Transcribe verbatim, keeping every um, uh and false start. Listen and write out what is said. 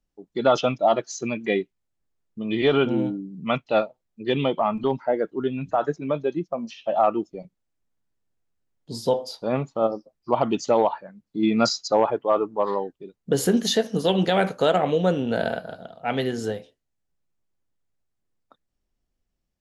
وكده عشان تقعدك السنه الجايه، من غير مم. ال- ما انت من غير ما يبقى عندهم حاجه تقول ان انت عديت الماده دي، فمش هيقعدوك يعني. بالظبط. فاهم؟ فالواحد بيتسوح يعني، في ناس اتسوحت وقعدت بره وكده. بس انت شايف نظام جامعة القاهرة عموما آه، عامل ازاي؟